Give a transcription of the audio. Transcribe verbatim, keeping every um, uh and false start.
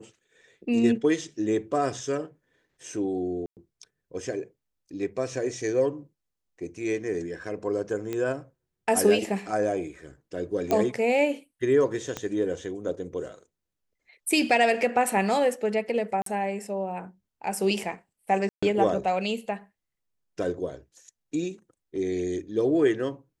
y Mm. después le pasa su, o sea, le pasa ese don que tiene de viajar por la eternidad A a su la, hija. a la hija, tal cual. Y ahí Ok. creo que esa sería la segunda temporada. Sí, para ver qué pasa, ¿no? Después ya que le pasa eso a, a su hija. Tal vez ella Tal es la cual, protagonista. tal cual. Y eh, lo bueno